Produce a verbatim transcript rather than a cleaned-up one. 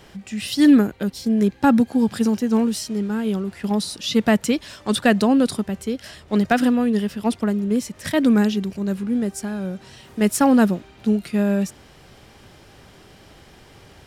du film euh, qui n'est pas beaucoup représenté dans le cinéma et en l'occurrence chez Pathé. En tout cas, dans notre Pathé, on n'est pas vraiment une référence pour l'animé. C'est très dommage et donc on a voulu mettre ça, euh, mettre ça en avant. Donc, euh,